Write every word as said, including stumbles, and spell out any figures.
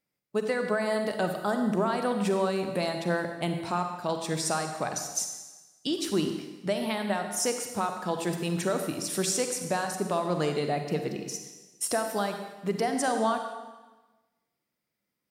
with their brand of unbridled joy, banter, and pop culture side quests. Each week, they hand out six pop culture-themed trophies for six basketball-related activities. Stuff like the Denzel Washington